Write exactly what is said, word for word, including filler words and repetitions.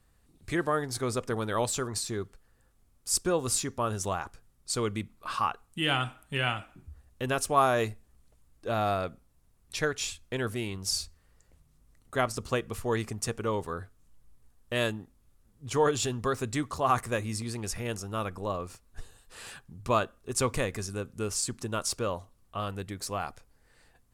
Peter Barnes goes up there when they're all serving soup, spill the soup on his lap so it'd be hot. Yeah, yeah. And that's why uh, Church intervenes, grabs the plate before he can tip it over. And George and Bertha do clock that he's using his hands and not a glove. But it's okay because the, the soup did not spill on the Duke's lap.